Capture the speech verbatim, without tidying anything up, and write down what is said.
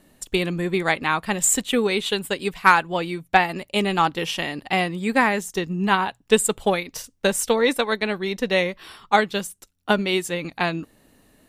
be in a movie right now, kind of situations that you've had while you've been in an audition, and you guys did not disappoint. The stories that we're going to read today are just amazing, and